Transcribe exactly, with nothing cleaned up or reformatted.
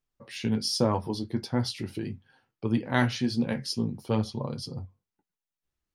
eruption itself was a catastrophe, but the ash is an excellent fertilizer.